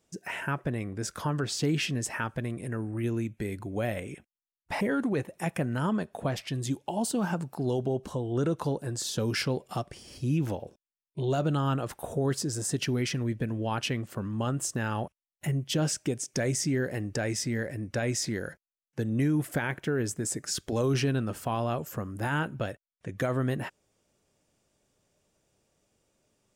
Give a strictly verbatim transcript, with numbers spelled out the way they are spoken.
happening. This conversation is happening in a really big way. Paired with economic questions, you also have global political and social upheaval. Lebanon, of course, is a situation we've been watching for months now and just gets dicier and dicier and dicier. The new factor is this explosion and the fallout from that, but the government